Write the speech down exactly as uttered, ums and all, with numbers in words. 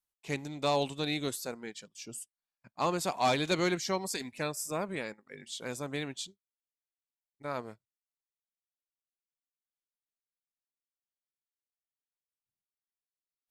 kendini daha olduğundan iyi göstermeye çalışıyorsun. Ama mesela ailede böyle bir şey olmasa imkansız abi yani benim için. En azından benim için. Ne abi?